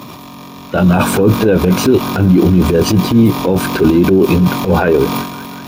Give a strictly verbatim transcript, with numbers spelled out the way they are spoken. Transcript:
Danach folgte der Wechsel an die University of Toledo in Ohio.